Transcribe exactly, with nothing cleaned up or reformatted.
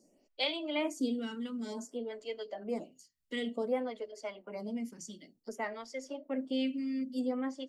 El inglés sí lo hablo más y lo entiendo también, pero el coreano, yo no sé, el coreano me fascina. O sea, no sé si es porque es un idioma así